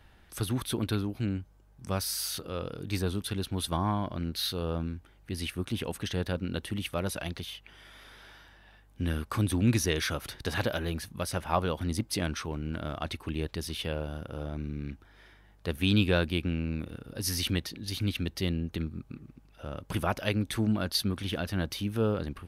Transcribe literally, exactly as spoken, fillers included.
versucht zu untersuchen, was äh, dieser Sozialismus war und ähm, wie er sich wirklich aufgestellt hat. Und natürlich war das eigentlich eine Konsumgesellschaft. Das hatte allerdings Václav Havel auch in den siebzigern schon äh, artikuliert, der sich ja ähm, da weniger gegen, also sich mit sich nicht mit den, dem äh, Privateigentum als mögliche Alternative, also dem Pri